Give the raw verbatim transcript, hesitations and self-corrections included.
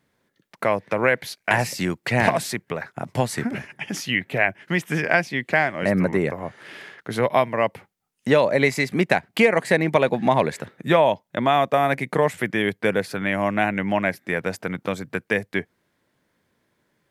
kautta reps as, as you can. Possible. Uh, possible. As you can. Mistä se as you can olisi en mä tiedä. Tuohon? Kun se on AMRAP. Joo, eli siis mitä? Kierroksia niin paljon kuin mahdollista. Joo, ja mä otan ainakin CrossFitin yhteydessä, niin olen nähnyt monesti, ja tästä nyt on sitten tehty